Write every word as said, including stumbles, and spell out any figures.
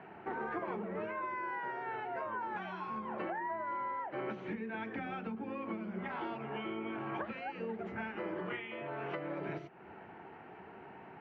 Come on. Yeah, go on. I said I got a woman, got a woman, way over time.